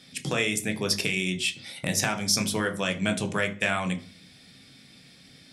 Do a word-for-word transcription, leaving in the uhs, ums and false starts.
plays Nicolas Cage and is having some sort of like mental breakdown and